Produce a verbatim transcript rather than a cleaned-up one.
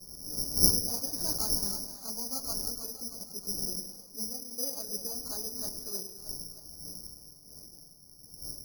We added her online, a mobile communications application, the next day and began calling her through it.